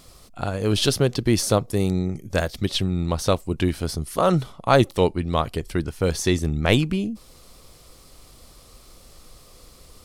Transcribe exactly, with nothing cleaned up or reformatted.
Uh, it was just meant to be something that Mitch and myself would do for some fun. I thought we might get through the first season, maybe.